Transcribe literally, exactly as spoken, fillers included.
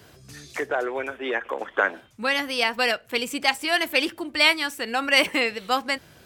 ¿Qué tal? Buenos días, ¿cómo están? Buenos días. Bueno, felicitaciones, feliz cumpleaños en nombre de, de vos.